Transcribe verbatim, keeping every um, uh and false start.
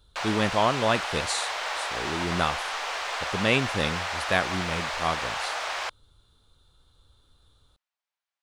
We went on like this, slowly enough, but the main thing was that we made progress.